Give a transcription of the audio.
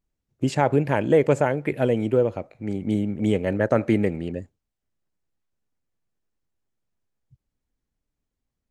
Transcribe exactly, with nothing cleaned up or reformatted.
วิชาพื้นฐานเลขภาษาอังกฤษอะไรอย่างนี้ด้วยป่ะครับมีมีมีอย่างนั้นไหมตอนปีหนึ่งมีไหม